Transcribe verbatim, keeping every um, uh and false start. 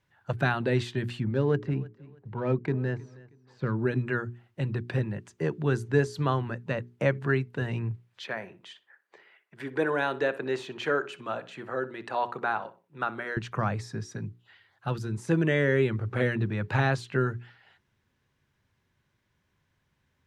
a foundation of humility, brokenness, surrender, and dependence. It was this moment that everything changed. If you've been around Definition Church much, you've heard me talk about my marriage crisis. And I was in seminary and preparing to be a pastor.